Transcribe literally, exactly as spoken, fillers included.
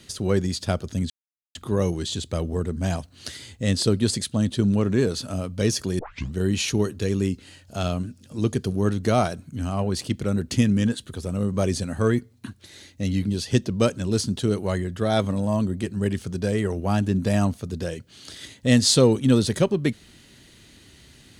It's the way these type of things grow is just by word of mouth. And so just explain to them what it is. Uh, basically, a very short daily um, look at the Word of God. You know, I always keep it under ten minutes because I know everybody's in a hurry. And you can just hit the button and listen to it while you're driving along or getting ready for the day or winding down for the day. And so, you know, there's a couple of big